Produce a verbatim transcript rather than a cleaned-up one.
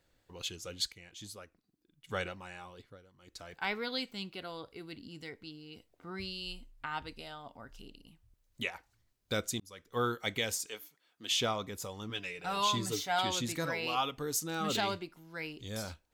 she is. I just can't. She's like right up my alley, right up my type. I really think it'll it would either be Bree, Abigail, or Katie. Yeah, that seems like. Or I guess if Michelle gets eliminated, oh, she's Michelle a, she's would she's be got great. a lot of personality. Michelle would be great. Yeah.